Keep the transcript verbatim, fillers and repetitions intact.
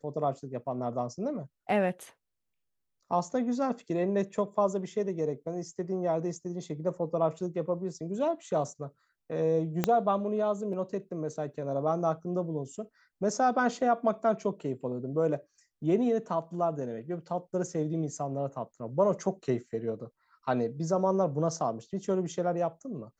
fotoğrafçılık yapanlardansın değil mi? Evet. Aslında güzel fikir. Eline çok fazla bir şey de gerekmeden istediğin yerde istediğin şekilde fotoğrafçılık yapabilirsin. Güzel bir şey aslında. Ee, güzel, ben bunu yazdım, not ettim mesela kenara. Ben de aklımda bulunsun. Mesela ben şey yapmaktan çok keyif alıyordum. Böyle yeni yeni tatlılar denemek. Ve bu tatlıları sevdiğim insanlara tattırmak. Bana çok keyif veriyordu. Hani bir zamanlar buna sarmıştım. Hiç öyle bir şeyler yaptın mı?